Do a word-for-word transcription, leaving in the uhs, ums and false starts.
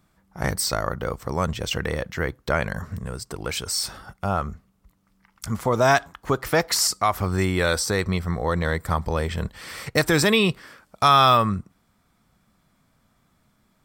I had sourdough for lunch yesterday at Drake Diner, and it was delicious. Um, before that, Quick Fix off of the uh, Save Me From Ordinary compilation. If there's any... Um,